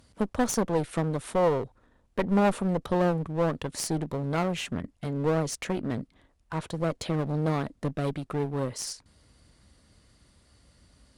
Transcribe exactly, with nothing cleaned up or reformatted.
or possibly from the fall, but more from the prolonged want of suitable nourishment and wise treatment. After that terrible night, the baby grew worse.